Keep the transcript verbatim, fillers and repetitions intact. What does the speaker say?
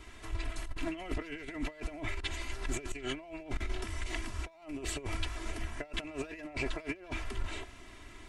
Ну и прибежим по этому затяжному пандусу. Когда-то на заре наших пробегов